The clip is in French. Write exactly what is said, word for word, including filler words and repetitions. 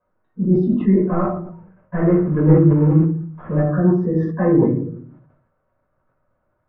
Il est situé à à l'est de Melbourne, sur la Princes Highway.